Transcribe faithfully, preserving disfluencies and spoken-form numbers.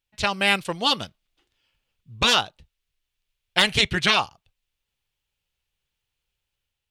tell man from woman, but, and keep your job.